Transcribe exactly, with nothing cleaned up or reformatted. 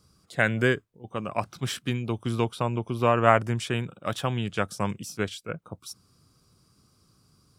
kendi o kadar altmış bin dokuz yüz doksan dokuz dolar verdiğim şeyin açamayacaksam İsveç'te kapısını